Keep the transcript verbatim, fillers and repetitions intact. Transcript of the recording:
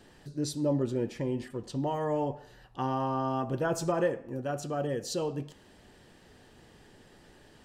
This number is going to change for tomorrow, uh, but that's about it. You know, that's about it. So the